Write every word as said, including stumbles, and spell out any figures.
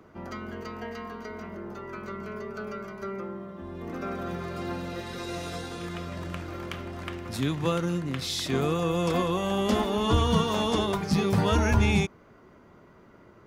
جبرني الشوق جبرني